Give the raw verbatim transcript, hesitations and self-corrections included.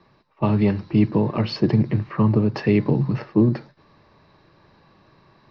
Five young people are sitting in front of a table with food.